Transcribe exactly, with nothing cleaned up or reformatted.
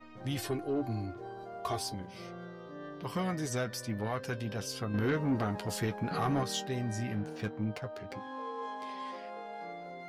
wie von oben, kosmisch. Doch hören Sie selbst die Worte, die das Vermögen beim Propheten Amos stehen, sie im vierten Kapitel.